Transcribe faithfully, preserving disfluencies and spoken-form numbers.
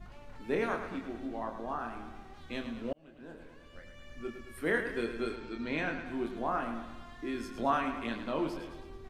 They are people who are blind and won't admit it. Right. The, the, the, the man who is blind is blind and knows it.